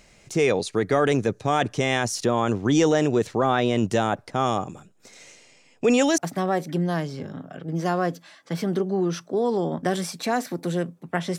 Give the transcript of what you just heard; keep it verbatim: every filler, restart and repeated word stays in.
Details regarding the podcast on reelin with ryan dot com. When you listen... Основать гимназию, организовать совсем другую школу. Даже сейчас, вот уже по прошествии